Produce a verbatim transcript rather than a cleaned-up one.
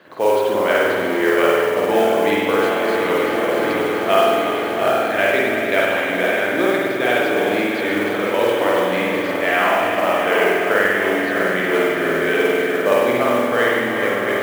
close to a magnitude here, but a goal for me personally is to go to twenty-three. Uh, uh, and I think we can definitely do that. And if you look at the status of the league too, for the most part, the league is down. Uh, Prairie View is going to be really, really good. But we hung Prairie View